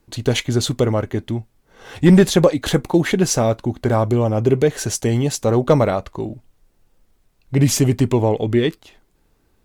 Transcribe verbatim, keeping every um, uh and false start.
Přítažky ze supermarketu. Jindy třeba i křepkou šedesátku, která byla na drbech se stejně starou kamarádkou. Když si vytipoval oběť?